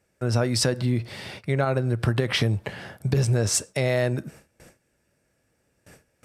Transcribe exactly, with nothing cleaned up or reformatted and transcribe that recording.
is how you said you, you're not in the prediction business. And